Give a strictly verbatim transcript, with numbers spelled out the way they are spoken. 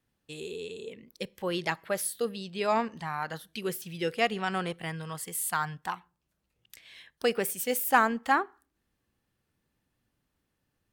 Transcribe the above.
e, e poi da questo video, da, da tutti questi video che arrivano, ne prendono sessanta. Poi questi sessanta